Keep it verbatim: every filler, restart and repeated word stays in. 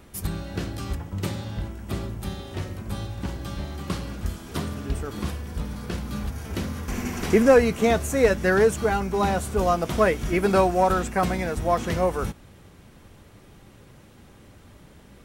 Even though you can't see it, there is ground glass still on the plate, even though water is coming and it's washing over.